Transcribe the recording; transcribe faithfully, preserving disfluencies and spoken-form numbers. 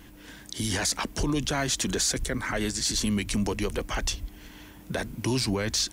He has apologized to the second highest decision-making body of the party that those words